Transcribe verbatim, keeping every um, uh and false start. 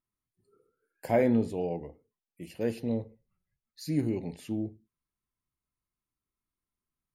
Keine Sorge, ich rechne, Sie hören zu.